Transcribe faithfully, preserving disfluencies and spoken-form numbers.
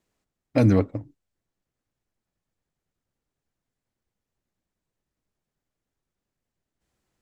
Hadi bakalım.